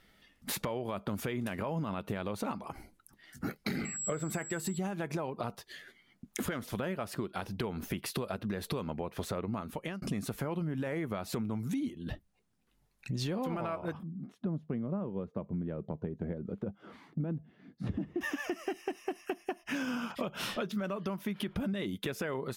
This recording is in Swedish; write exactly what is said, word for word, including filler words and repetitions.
sparat de fina granarna till alla oss andra. Och som sagt, jag är så jävla glad att främst för deras skull att de fick strö- att det blev strömavbrott för Södermalm. För äntligen så får de ju leva som de vill. Ja. För menar, de springer där och röstar på Miljöpartiet och helvete. Men jag menar, de fick ju panik. Jag såg